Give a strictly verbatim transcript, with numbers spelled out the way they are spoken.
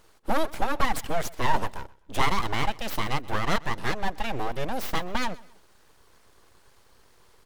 હું ખૂબ જ ખુશ થયો હતો જ્યારે અમેરિકી સેનેટ દ્વારા પ્રધાનમંત્રી મોદીનું સન્માન